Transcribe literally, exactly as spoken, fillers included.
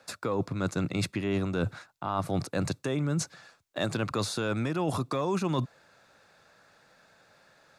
verkopen met een inspirerende avond entertainment. En toen heb ik als uh, middel gekozen, omdat